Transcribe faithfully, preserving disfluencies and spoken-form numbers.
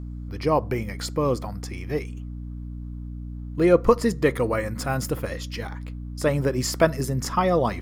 the job being exposed on T V. Leo puts his dick away and turns to face Jack, saying that he spent his entire life